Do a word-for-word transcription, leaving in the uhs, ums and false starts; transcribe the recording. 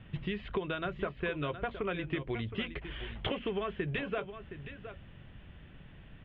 La justice condamna certaines personnalités politiques. Trop souvent, c'est désaccord.